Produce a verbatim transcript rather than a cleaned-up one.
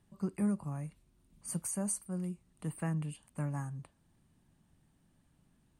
Local Iroquois successfully defended their land.